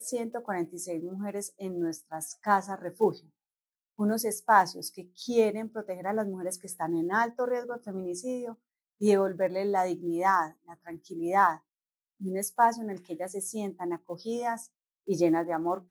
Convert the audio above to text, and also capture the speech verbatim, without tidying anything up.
ciento cuarenta y seis mujeres en nuestras casas refugio, unos espacios que quieren proteger a las mujeres que están en alto riesgo de feminicidio y devolverles la dignidad, la tranquilidad, y un espacio en el que ellas se sientan acogidas y llenas de amor.